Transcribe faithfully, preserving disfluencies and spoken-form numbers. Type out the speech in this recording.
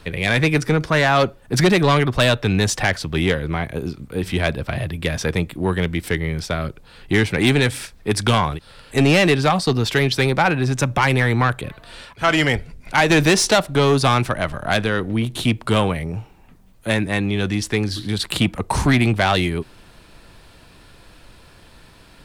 And I think it's going to play out. It's going to take longer to play out than this taxable year. My, if you had, if I had to guess, I think we're going to be figuring this out years from now, even if it's gone. In the end, it is also the strange thing about it is it's a binary market. How do you mean? Either this stuff goes on forever. Either we keep going, and and you know these things just keep accreting value.